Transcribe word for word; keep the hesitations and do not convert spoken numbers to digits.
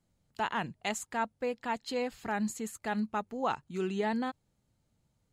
S K P K C Fransiskan Papua, Yuliana